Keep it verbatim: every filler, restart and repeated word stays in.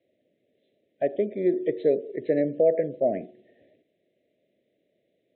I think it's a it's an important point.